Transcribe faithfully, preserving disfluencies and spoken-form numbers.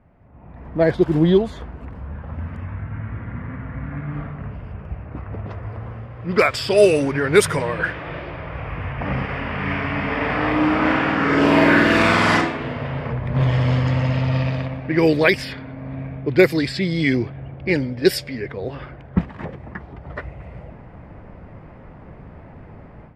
Nice looking wheels. You got soul when you're in this car. Big old lights. We'll definitely see you in this vehicle.